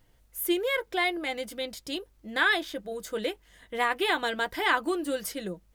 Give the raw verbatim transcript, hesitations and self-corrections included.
Senior client management team না এসে পৌঁছলে রাগে আমার মাথায় আগুন জ্বলছিল।